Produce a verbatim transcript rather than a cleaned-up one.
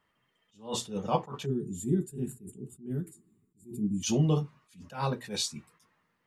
Zoals de rapporteur zeer terecht heeft opgemerkt, is dit een bijzonder vitale kwestie.